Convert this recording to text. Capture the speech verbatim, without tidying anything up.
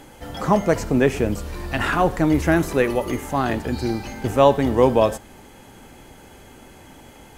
Complex conditions, and how can we translate what we find into developing robots